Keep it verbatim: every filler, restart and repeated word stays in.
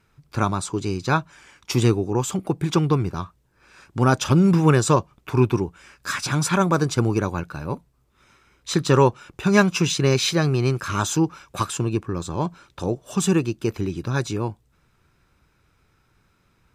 드라마 소재이자 주제곡으로 손꼽힐 정도입니다. 문화 전 부분에서 두루두루 가장 사랑받은 제목이라고 할까요? 실제로 평양 출신의 실향민인 가수 곽순욱이 불러서 더욱 호소력 있게 들리기도 하지요.